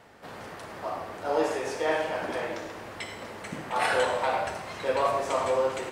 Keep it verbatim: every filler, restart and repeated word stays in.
Uh, at least in SCAD campaign, I thought had, there must be some ability